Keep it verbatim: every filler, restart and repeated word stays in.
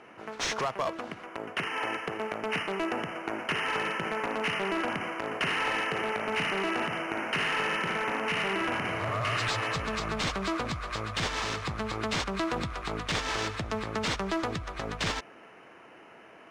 Strap up.